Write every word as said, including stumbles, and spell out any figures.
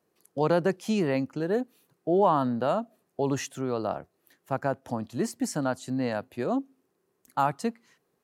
oradaki renkleri o anda oluşturuyorlar. Fakat pointillist bir sanatçı ne yapıyor? Artık